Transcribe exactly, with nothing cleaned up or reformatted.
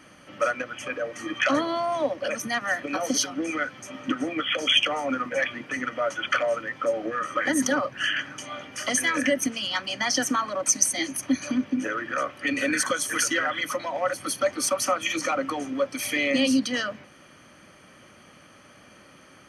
But I never said that would be the title. Oh, it was never but no, official. The rumor, the rumor's so strong that I'm actually thinking about just calling it Cold World. Like, that's dope. It sounds yeah. good to me. I mean, that's just my little two cents. There we go. And, and this question for Ciara, I mean, from an artist perspective, sometimes you just got to go with what the fans... Yeah, you do.